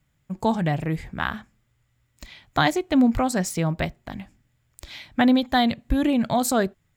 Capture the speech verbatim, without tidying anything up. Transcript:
kohderyhmää. Tai sitten mun prosessi on pettänyt. Mä nimittäin pyrin osoittamaan